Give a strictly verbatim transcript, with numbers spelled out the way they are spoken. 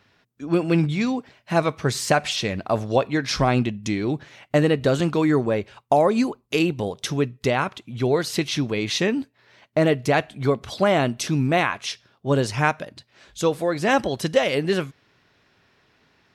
when, when you have a perception of what you're trying to do and then it doesn't go your way, are you able to adapt your situation and adapt your plan to match what has happened? So for example, today, and this is a